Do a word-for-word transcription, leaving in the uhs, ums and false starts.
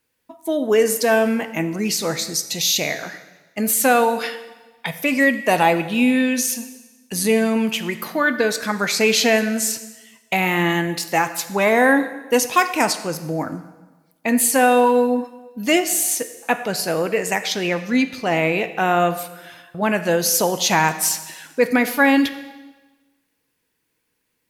helpful wisdom and resources to share. And so I figured that I would use Zoom to record those conversations, and that's where this podcast was born. And so this episode is actually a replay of one of those soul chats with my friend